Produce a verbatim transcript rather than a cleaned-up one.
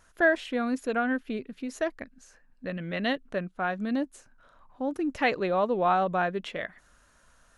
First, she only stood on her feet a few seconds, then a minute, then five minutes, holding tightly all the while by the chair.